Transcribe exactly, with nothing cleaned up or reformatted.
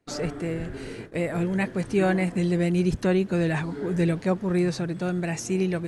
Este, eh, algunas cuestiones del devenir histórico de, las, de lo que ha ocurrido sobre todo en Brasil y lo que